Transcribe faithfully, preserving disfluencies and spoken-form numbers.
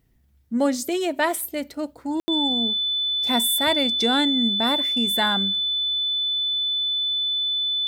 مژده وصل تو کو کز سر جان برخیزم.